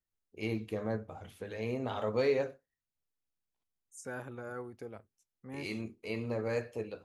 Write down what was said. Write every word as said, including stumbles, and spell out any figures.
ايه الجماد بحرف العين؟ عربية. سهلة أوي طلعت. ايه ماشي. ال- إيه النبات اللي